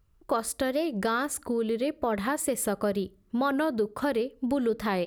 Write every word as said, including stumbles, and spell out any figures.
କଷ୍ଟରେ ଗାଁ ସ୍କୁଲରେ ପଢ଼ା ଶେଷ କରି, ମନ ଦୁଃଖରେ ବୁଲୁଥାଏ।